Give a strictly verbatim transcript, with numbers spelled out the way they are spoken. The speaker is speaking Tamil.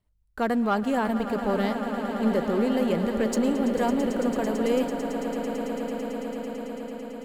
கடன் வாங்கி ஆரம்பிக்க போறேன். இந்த தொழில்ல எந்த பிரச்சனையும் வந்துடாம இருக்கணும் கடவுளே.